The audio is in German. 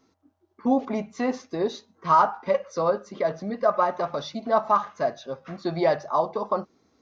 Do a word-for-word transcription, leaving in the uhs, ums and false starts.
Publizistisch tat Petzold sich als Mitarbeiter verschiedener Fachzeitschriften sowie als Autor von